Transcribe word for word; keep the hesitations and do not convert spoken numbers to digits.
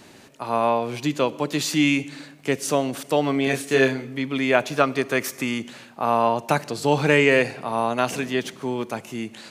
A vždy to poteší, keď som v tom mieste Biblii a čítam tie texty, a tak to zohreje a na srdiečku taký